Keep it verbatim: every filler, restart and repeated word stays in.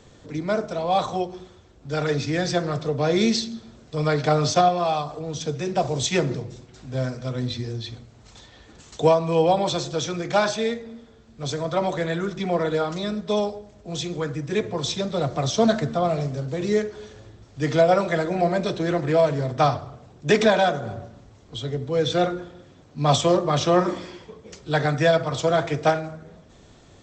Primer trabajo de reincidencia en nuestro país, donde alcanzaba un setenta por ciento de, de reincidencia. Cuando vamos a situación de calle, nos encontramos que en el último relevamiento un cincuenta y tres por ciento de las personas que estaban a la intemperie declararon que en algún momento estuvieron privados de libertad. Declararon. O sea que puede ser mayor, mayor la cantidad de personas que están